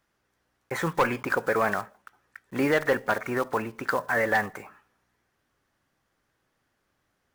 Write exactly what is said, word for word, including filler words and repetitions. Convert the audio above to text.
Es un político peruano, líder del partido político Adelante.